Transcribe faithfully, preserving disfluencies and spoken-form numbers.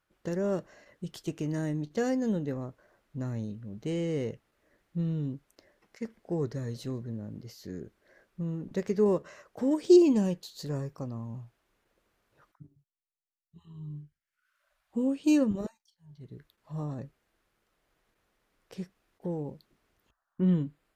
たら生きていけないみたいなのではないので、うん、結構大丈夫なんです。うん、だけど、コーヒーないと辛いかな。うん、コーヒーは毎日飲んでる。はい。結構。うん。